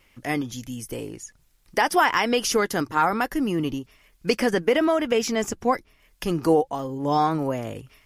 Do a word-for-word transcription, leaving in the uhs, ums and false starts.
energy these days. That's why I make sure to empower my community, because a bit of motivation and support can go a long way.